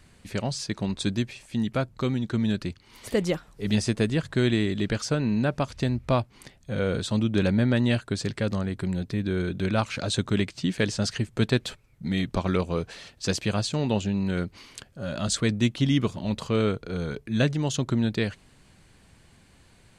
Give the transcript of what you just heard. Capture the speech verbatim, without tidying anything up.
La différence, c'est qu'on ne se définit pas comme une communauté. C'est-à-dire ? Eh bien, c'est-à-dire que les, les personnes n'appartiennent pas, euh, sans doute de la même manière que c'est le cas dans les communautés de, de l'Arche, à ce collectif. Elles s'inscrivent peut-être, mais par leurs euh, aspirations, dans une, euh, un souhait d'équilibre entre euh, la dimension communautaire